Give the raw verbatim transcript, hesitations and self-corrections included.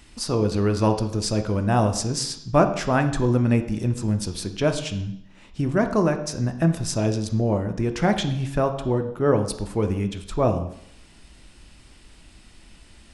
So as a result of the psychoanalysis, but trying to eliminate the influence of suggestion, he recollects and emphasizes more the attraction he felt toward girls before the age of twelve.